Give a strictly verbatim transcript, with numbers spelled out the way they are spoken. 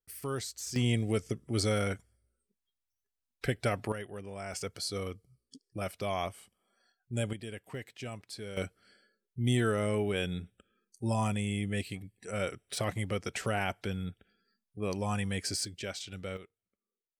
first scene with the, was a picked up right where the last episode left off, and then we did a quick jump to Miro and Lonnie making uh, talking about the trap, and the Lonnie makes a suggestion about